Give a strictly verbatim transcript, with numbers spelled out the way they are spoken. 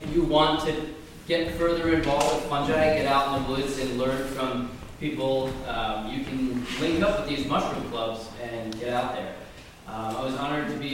If you want to get further involved with fungi, get out in the woods and learn from people, um, you can link up with these mushroom clubs and get out there. Um, I was honored to be